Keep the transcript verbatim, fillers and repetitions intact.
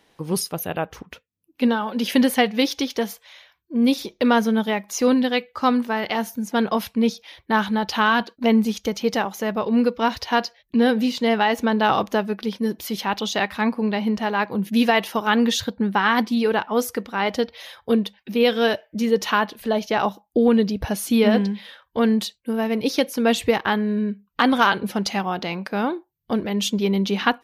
gewusst, was er da tut. Genau, und ich finde es halt wichtig, dass nicht immer so eine Reaktion direkt kommt, weil erstens man oft nicht nach einer Tat, wenn sich der Täter auch selber umgebracht hat, ne, wie schnell weiß man da, ob da wirklich eine psychiatrische Erkrankung dahinter lag und wie weit vorangeschritten war die oder ausgebreitet und wäre diese Tat vielleicht ja auch ohne die passiert. Mhm. Und nur weil, wenn ich jetzt zum Beispiel an andere Arten von Terror denke und Menschen, die in den Dschihad